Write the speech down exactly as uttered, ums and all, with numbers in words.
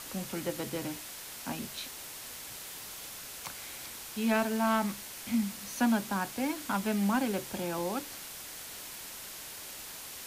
punctul de vedere aici. Iar la sănătate avem Marele Preot,